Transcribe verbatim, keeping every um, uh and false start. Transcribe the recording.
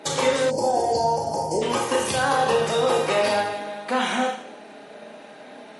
इंतजार हो गया कहाँ